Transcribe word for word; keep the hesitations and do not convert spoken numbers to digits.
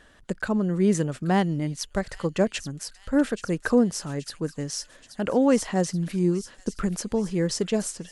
The common reason of man in its practical judgments perfectly coincides with this, and always has in view the principle here suggested.